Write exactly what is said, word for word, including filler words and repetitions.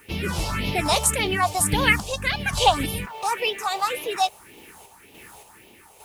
The next time you're at the store, pick up the case. Every time I see that